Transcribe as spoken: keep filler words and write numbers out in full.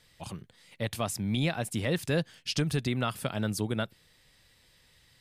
Etwas mehr als die Hälfte stimmte demnach für einen sogenannten